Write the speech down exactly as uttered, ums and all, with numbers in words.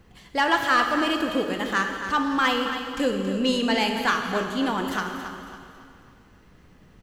แล้วราคาก็ไม่ได้ถูกๆเลยนะคะทำไมถึงมีแมลงสาบบนที่นอนคะ